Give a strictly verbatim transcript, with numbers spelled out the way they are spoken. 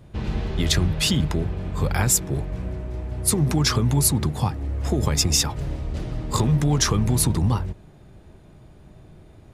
也称 P 波和 S 波。纵波传播速度快，破坏性小；横波传播速度慢，